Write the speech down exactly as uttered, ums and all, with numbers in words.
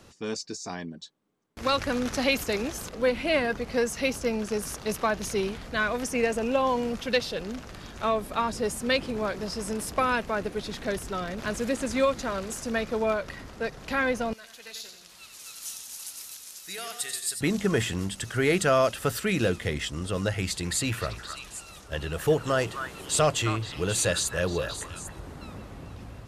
First assignment. Welcome to Hastings. We're here because Hastings is, is by the sea. Now, obviously, there's a long tradition of artists making work that is inspired by the British coastline. And so this is your chance to make a work that carries on that tradition. The artists have been commissioned to create art for three locations on the Hastings seafront. And in a fortnight, Saatchi will assess their work.